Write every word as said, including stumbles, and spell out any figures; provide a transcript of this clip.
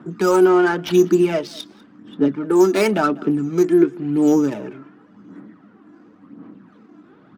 Turn on our G P S so that we don't end up in the middle of nowhere.